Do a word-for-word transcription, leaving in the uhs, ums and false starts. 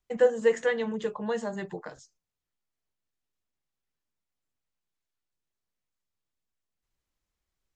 Entonces extraño mucho como esas épocas.